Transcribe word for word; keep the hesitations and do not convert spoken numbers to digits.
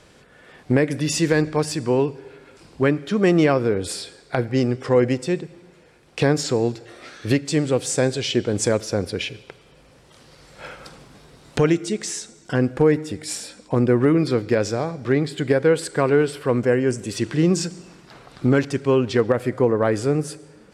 makes this event possible when too many others have been prohibited, cancelled, victims of censorship and self-censorship. Politics and Poetics on the Ruins of Gaza brings together scholars from various disciplines, multiple geographical horizons,